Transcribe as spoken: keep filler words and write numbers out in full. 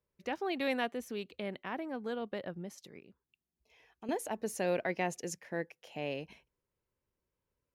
Definitely doing that this week and adding a little bit of mystery. On this episode, our guest is Kirk Kay.